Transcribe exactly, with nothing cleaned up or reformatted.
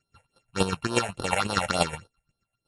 Me detuve en el programa de radio.